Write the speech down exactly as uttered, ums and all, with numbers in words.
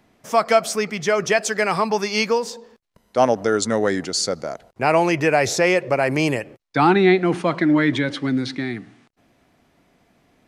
Fuck up, Sleepy Joe. Jets are going to humble the Eagles. Donald, there is no way you just said that. Not only did I say it, but I mean it. Donnie, ain't no fucking way Jets win this game.